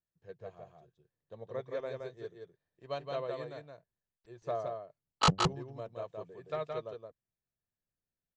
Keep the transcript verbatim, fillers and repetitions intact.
peta demokratik alliance ir iban tabayina isa bewud mata fo ita